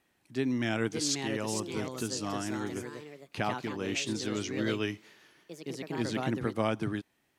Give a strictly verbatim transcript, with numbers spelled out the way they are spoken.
It didn't matter the scale of the design or the calculations. It was really, is it going to provide the